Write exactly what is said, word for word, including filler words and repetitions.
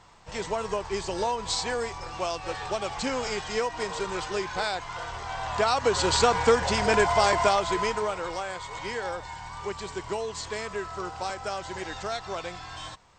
He's one of the, he's the lone series, well, the, one of two Ethiopians in this lead pack. Dab is a sub thirteen minute five thousand meter runner last year, which is the gold standard for five thousand meter track running.